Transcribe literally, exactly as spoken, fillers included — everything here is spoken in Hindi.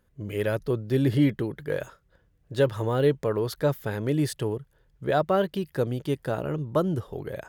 मेरा तो दिल ही टूट गया जब हमारे पड़ोस का फ़ैमिली स्टोर व्यापार की कमी के कारण बंद हो गया।